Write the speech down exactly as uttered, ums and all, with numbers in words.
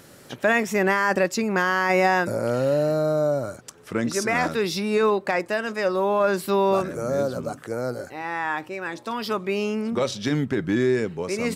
Frank Sinatra, Tim Maia. Ah, Frank Gilberto Sinatra. Gil, Caetano Veloso. Bacana, bacana. É, quem mais? Tom Jobim. Gosto de M P B, bossa nova.